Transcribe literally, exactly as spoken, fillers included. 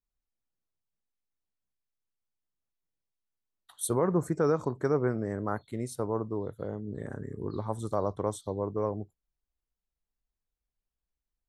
بس برضه في تداخل كده بين يعني مع الكنيسة برضه، فاهم يعني، واللي حافظت على تراثها برضه رغم.